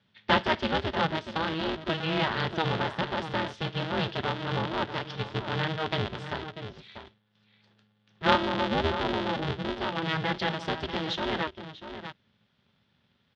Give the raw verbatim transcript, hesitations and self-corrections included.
بچه ها تو تابستانی کلیه اعضا موظف هستن سی دی هایی که راهنماها رو تکلیف میکنن رو بنویسن. راهنماها رو میتوانند در جلساتی که نشان رفت